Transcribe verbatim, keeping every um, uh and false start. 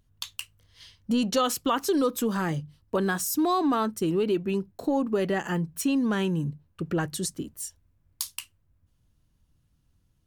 The Jos Plateau no too high, but na small mountain where they bring cold weather and tin mining to Plateau State.